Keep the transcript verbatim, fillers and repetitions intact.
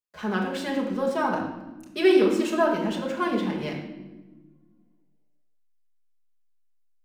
卡纳克实际上是不奏效的，因为游戏说到底它是个创意产业。